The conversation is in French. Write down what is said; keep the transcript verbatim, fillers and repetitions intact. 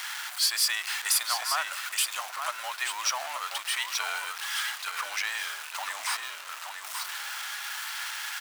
C'est, c'est, et c'est normal. Et c'est normal. On ne peut pas demander aux gens euh, tout de suite euh, de plonger dans les hauts fonds.